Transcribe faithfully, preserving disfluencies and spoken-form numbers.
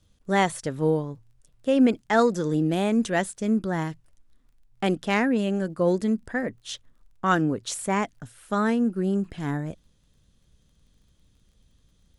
Last of all came an elderly man dressed in black, and carrying a golden perch on which sat a fine green parrot.